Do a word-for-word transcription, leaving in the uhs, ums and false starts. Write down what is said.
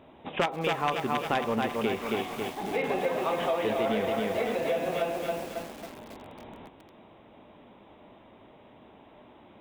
Struck me how to decide on this case. Continue. Continue.